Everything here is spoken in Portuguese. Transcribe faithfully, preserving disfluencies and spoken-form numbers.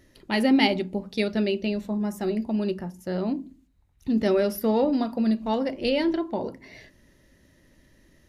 Mas é médio, porque eu também tenho formação em comunicação, então eu sou uma comunicóloga e antropóloga.